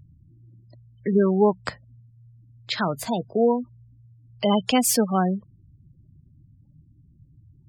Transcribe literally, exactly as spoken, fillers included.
Le wok 炒菜锅 La casserole